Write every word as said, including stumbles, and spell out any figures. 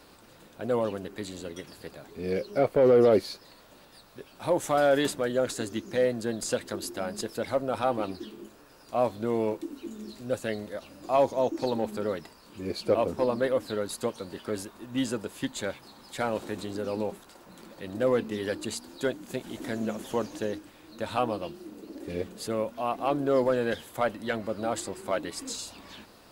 I know when the pigeons are getting fitter. Yeah. How far they race? How far I race my youngsters depends on circumstance. If they're having a hammer, I've no nothing. I'll I'll pull them off the road. Yeah, stop I'll them. pull them right off the road, stop them, because these are the future channel pigeons in the loft. And nowadays, I just don't think you can afford to to hammer them. Yeah. So I, I'm no one of the fad, young bird national faddists.